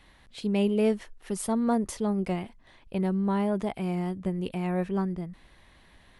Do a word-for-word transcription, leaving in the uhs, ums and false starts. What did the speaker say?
She may live for some months longer in a milder air than the air of London.